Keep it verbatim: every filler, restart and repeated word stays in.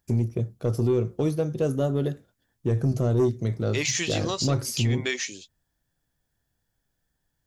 Kesinlikle katılıyorum. O yüzden biraz daha böyle yakın tarihe gitmek lazım. beş yüz yıl Yani nasıl? maksimum iki bin beş yüz.